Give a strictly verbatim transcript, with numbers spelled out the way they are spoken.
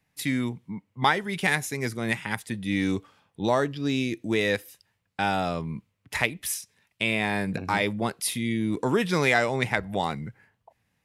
to my recasting is going to have to do largely with um, types. And mm-hmm. I want to originally I only had one